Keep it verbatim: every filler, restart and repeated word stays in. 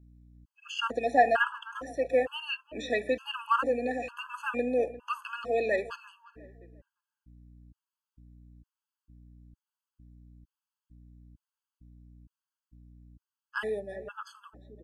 مثلا نفسك مش هيفيد ان انا هحتاج منه هو اللي هيفيد. ايوه ما